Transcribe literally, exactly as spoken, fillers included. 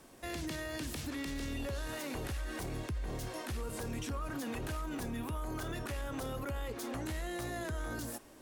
Не стреляй глазами черными, томными волнами прямо в рай.